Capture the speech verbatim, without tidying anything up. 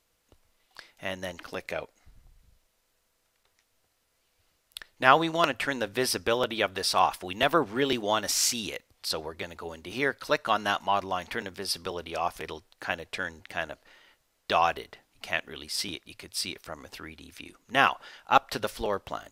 and then click out. Now we want to turn the visibility of this off. We never really want to see it. So we're going to go into here, click on that model line, turn the visibility off. It'll kind of turn kind of dotted. You can't really see it. You could see it from a three D view. Now, up to the floor plan.